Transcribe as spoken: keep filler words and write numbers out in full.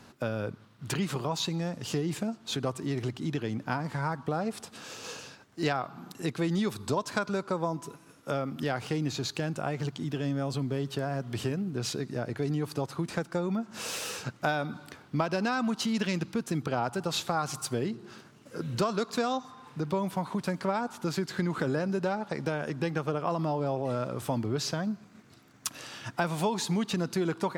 uh, drie verrassingen geven, zodat eigenlijk iedereen aangehaakt blijft. Ja, ik weet niet of dat gaat lukken, want um, ja, Genesis kent eigenlijk iedereen wel zo'n beetje, hè, het begin. Dus ik, ja, ik weet niet of dat goed gaat komen. Um, maar daarna moet je iedereen de put in praten, dat is fase twee. Dat lukt wel, de boom van goed en kwaad. Er zit genoeg ellende daar. Ik, daar, ik denk dat we er allemaal wel uh, van bewust zijn. En vervolgens moet je natuurlijk toch